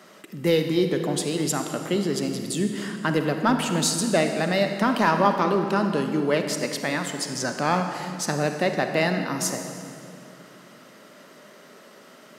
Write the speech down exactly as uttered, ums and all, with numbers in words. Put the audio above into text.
d'aider, de conseiller les entreprises, les individus en développement. Puis je me suis dit, bien, la meilleure, tant qu'à avoir parlé autant de U X, d'expérience utilisateur, ça valait peut-être la peine en